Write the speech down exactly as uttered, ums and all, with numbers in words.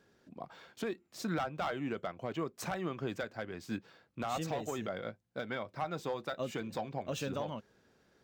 嘛，所以是蓝大于绿的板块，就蔡英文可以在台北市拿超过一百个，哎，没有，他那时候在选总统的时候，哦，选总统。